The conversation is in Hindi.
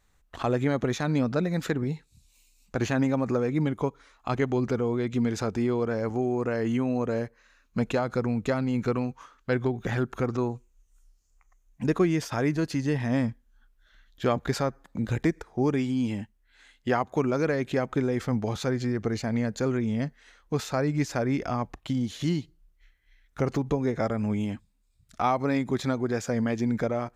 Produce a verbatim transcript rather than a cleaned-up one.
हालांकि मैं परेशान नहीं होता, लेकिन फिर भी परेशानी का मतलब है कि मेरे को आके बोलते रहोगे कि मेरे साथ ये हो रहा है, वो हो रहा है, यूँ हो रहा है, मैं क्या करूँ क्या नहीं करूँ, मेरे को हेल्प कर दो। देखो ये सारी जो चीज़ें हैं जो आपके साथ घटित हो रही हैं, या आपको लग रहा है कि आपकी लाइफ में बहुत सारी चीज़ें परेशानियाँ चल रही हैं, वो सारी की सारी आपकी ही करतूतों के कारण हुई हैं। आपने ही कुछ ना कुछ ऐसा इमेजिन करा,